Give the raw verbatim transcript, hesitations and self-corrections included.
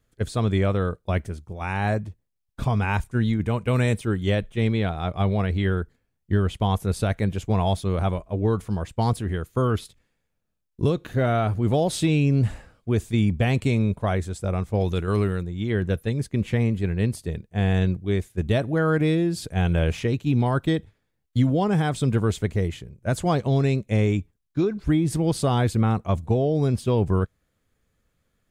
if some of the other, like, does GLAAD come after you? Don't don't answer it yet, Jamie. I, I want to hear your response in a second. Just want to also have a, a word from our sponsor here first. Look, uh, we've all seen with the banking crisis that unfolded earlier in the year that things can change in an instant. And with the debt where it is and a shaky market, you want to have some diversification. That's why owning a good, reasonable sized amount of gold and silver